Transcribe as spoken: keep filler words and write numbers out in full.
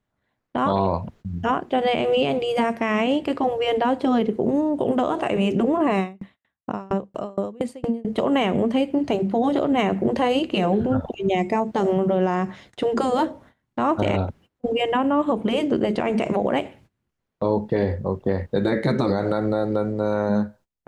Đó. Ờ. Đó cho nên em nghĩ anh đi ra cái cái công viên đó chơi thì cũng cũng đỡ, tại vì đúng là ờ, ở bên Sinh chỗ nào cũng thấy, thành phố chỗ nào cũng thấy kiểu tòa nhà cao tầng rồi là chung cư á. Đó thì em Ờ. công viên đó nó hợp lý để cho anh chạy bộ đấy. Ok, ok. Để đấy cái tuần anh anh anh, anh,